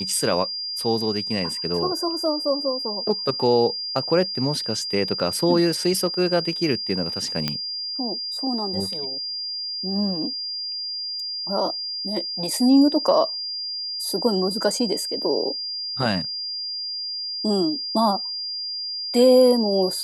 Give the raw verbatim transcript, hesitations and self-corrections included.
道すらわ想像できないんですけそうど、そうそうそうそうそもっとこう、あ、これってもしかしてとか、う。うん、そういう推測ができるっていうのが確かにそう、そうなんで大きい。すよ。うん。あら、ね、リスニングとか、すごい難しいですけど、はい。うん。まあ、でも、